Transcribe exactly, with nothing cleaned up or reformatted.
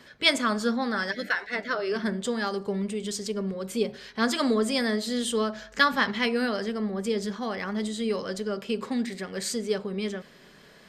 变强之后呢，然后反派他有一个很重要的工具，就是这个魔戒。然后这个魔戒呢，就是说当反派拥有了这个魔戒之后，然后他就是有了这个可以控制整个世界、毁灭整